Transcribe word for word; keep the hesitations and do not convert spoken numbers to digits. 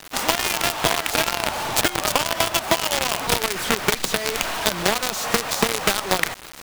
Playing up Barzal. Too tall on the follow-up. All the way through. Big save. And what a stick save that was.